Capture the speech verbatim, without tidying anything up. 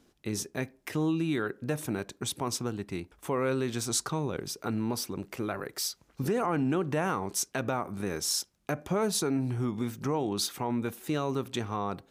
is a clear, definite responsibility for religious scholars and Muslim clerics. There are no doubts about this. A person who withdraws from the field of jihad